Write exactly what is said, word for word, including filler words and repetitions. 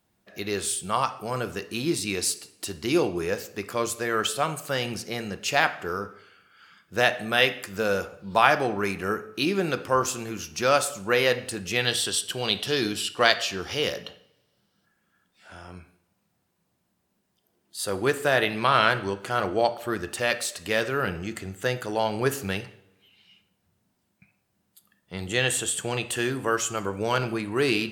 It is not one of the easiest to deal with because there are some things in the chapter that make the Bible reader, even the person who's just read to Genesis twenty-two, scratch your head. Um, so with that in mind, we'll kind of walk through the text together and you can think along with me. In Genesis twenty-two, verse number one, we read,